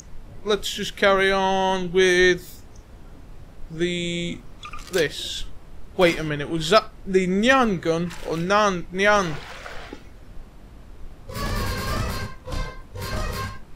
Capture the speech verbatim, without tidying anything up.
let's just carry on with the this. Wait a minute, was that the Nyan gun or Nan Nyan?